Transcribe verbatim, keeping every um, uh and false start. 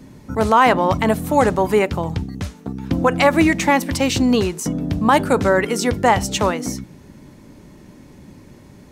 reliable, and affordable vehicle. Whatever your transportation needs, Microbird is your best choice.